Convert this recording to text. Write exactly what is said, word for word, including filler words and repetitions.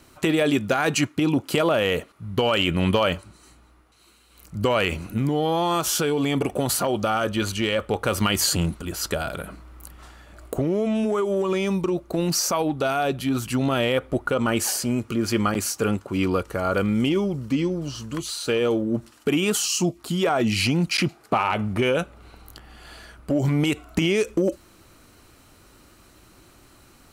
materialidade pelo que ela é. Dói, não dói? Dói. Nossa, eu lembro com saudades de épocas mais simples, cara. Como eu lembro com saudades de uma época mais simples e mais tranquila, cara. Meu Deus do céu, o preço que a gente paga por meter o